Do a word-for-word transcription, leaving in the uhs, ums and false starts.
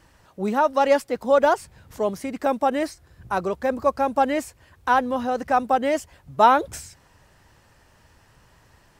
We have various stakeholders from seed companies, agrochemical companies, animal health companies, banks.